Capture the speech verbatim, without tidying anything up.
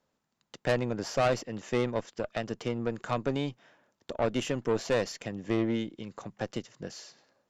Depending on the size and fame of the entertainment company, the audition process can vary in competitiveness.